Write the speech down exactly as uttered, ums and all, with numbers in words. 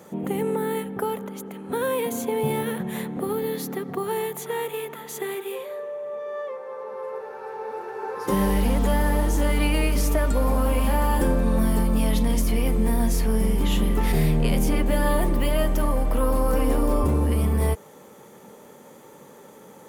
Ты моя гордость, ты моя семья. Буду с тобой от зари до зари. Зари до зари с тобой я. Мою нежность видно свыше. Я тебя от бед укрою.